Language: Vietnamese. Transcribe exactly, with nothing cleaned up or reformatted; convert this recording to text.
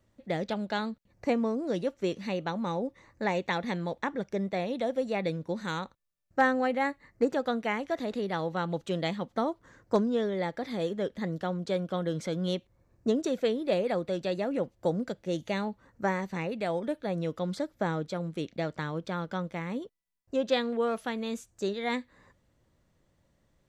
đỡ trông con, thuê mướn người giúp việc hay bảo mẫu lại tạo thành một áp lực kinh tế đối với gia đình của họ. Và ngoài ra, để cho con cái có thể thi đậu vào một trường đại học tốt, cũng như là có thể được thành công trên con đường sự nghiệp, những chi phí để đầu tư cho giáo dục cũng cực kỳ cao và phải đổ rất là nhiều công sức vào trong việc đào tạo cho con cái. Như trang World Finance chỉ ra,